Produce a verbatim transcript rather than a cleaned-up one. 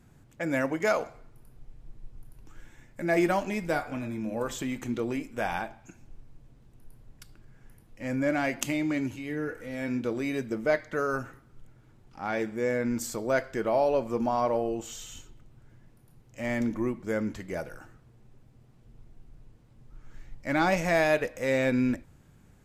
And there we go. And now you don't need that one anymore, so you can delete that. And then I came in here and deleted the vector. I then selected all of the models and grouped them together. And I had an